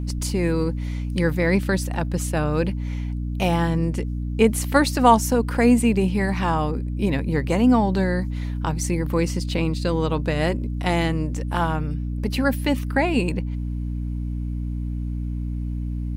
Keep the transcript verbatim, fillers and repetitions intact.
to your very first episode. And it's, first of all, so crazy to hear how, you know, you're getting older. Obviously, your voice has changed a little bit. And, um, but you're a fifth grade.